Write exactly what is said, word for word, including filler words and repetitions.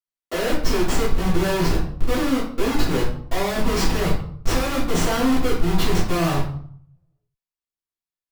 Eric takes it and blows it, putting it into it all his strength, so that the sound of it reaches God.